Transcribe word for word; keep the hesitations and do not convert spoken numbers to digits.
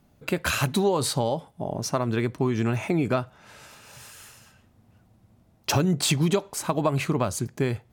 이렇게 가두어서 사람들에게 보여주는 행위가 전 지구적 사고방식으로 봤을 때